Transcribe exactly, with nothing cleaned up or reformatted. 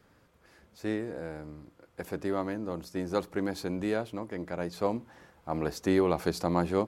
Sí, eh, efectivament, doncs, dins dels primers cent dies, no, que encara hi som, amb l'estiu, la festa major,